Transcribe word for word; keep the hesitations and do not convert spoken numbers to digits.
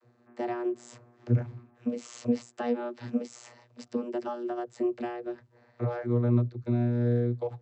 tere, Ants! tere! Mis, mis toimub, mis, mis tunded valdavad sind praegu? Praegu olen natukene kohk.